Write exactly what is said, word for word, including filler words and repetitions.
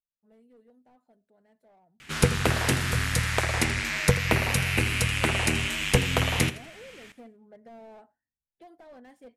我们有用到很多那种，因为每天我们的用到的那些